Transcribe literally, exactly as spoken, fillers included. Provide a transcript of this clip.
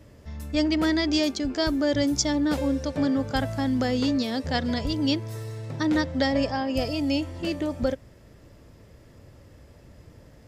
yang dimana dia juga berencana untuk menukarkan bayinya karena ingin anak dari Alia ini hidup ber